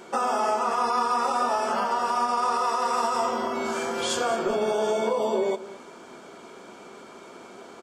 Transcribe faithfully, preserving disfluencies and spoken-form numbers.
Shalom.